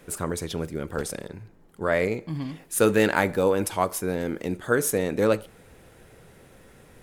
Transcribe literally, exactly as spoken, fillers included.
this conversation with you in person, right? Mm-hmm. So then I go and talk to them in person. They're like,